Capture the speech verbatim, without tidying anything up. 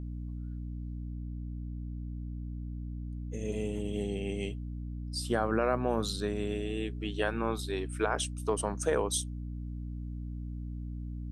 Eh, si habláramos de villanos de Flash, pues todos son feos.